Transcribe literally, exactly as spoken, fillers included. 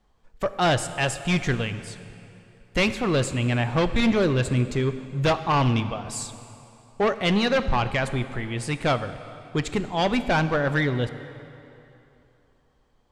for us as futurelings. Thanks for listening, and I hope you enjoy listening to The Omnibus, or any other podcast we previously covered, which can all be found wherever you're listening.